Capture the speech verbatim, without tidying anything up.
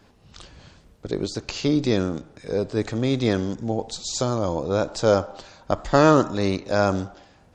But it was the comedian, uh, the comedian Mort Sahlin that uh, apparently um,